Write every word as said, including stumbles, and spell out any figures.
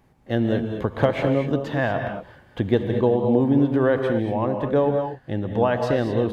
and the percussion of the tap to get the gold moving the direction you want it to go, and the black sand loose.